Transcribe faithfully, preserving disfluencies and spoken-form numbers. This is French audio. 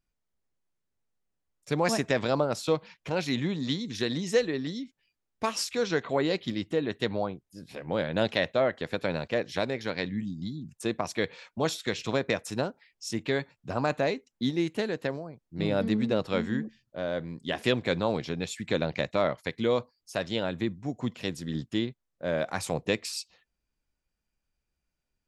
Tu sais, moi, ouais. c'était vraiment ça. Quand j'ai lu le livre, je lisais le livre parce que je croyais qu'il était le témoin. Moi, un enquêteur qui a fait une enquête, jamais que j'aurais lu le livre, tu sais, parce que moi, ce que je trouvais pertinent, c'est que dans ma tête, il était le témoin. Mais mm-hmm. en début d'entrevue, mm-hmm. euh, il affirme que non, je ne suis que l'enquêteur. Fait que là, ça vient enlever beaucoup de crédibilité euh, à son texte.